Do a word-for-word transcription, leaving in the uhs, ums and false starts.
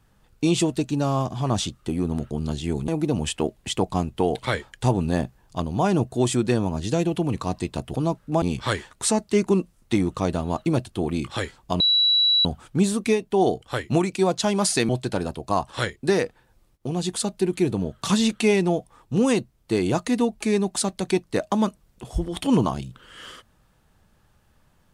印象的な話っていうのも同じように、沖でもしとしとかんと、はい、多分ね、あの前の公衆電話が時代とともに変わっていったと、こんな前に腐っていくっていう階段は今言った通り、はい、あの水気と森気はちゃいますせ持ってたりだとか、はい、で同じ腐ってるけれども火事系の燃えてやけど系の腐った毛ってあんまほとんどない。